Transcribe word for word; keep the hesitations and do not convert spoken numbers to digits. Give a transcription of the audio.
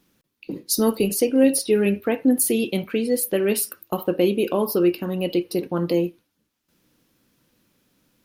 Smoking cigarettes during pregnancy increases the risk of the baby also becoming addicted one day.